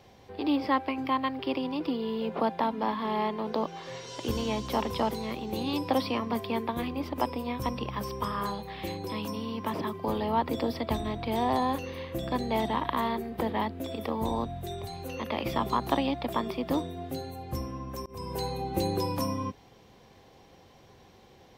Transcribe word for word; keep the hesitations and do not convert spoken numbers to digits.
Ini samping kanan kiri ini dibuat tambahan untuk ini ya, cor-cornya ini. Terus yang bagian tengah ini sepertinya akan diaspal. Nah ini pas aku lewat itu sedang ada kendaraan berat, itu ada ekskavator ya depan situ.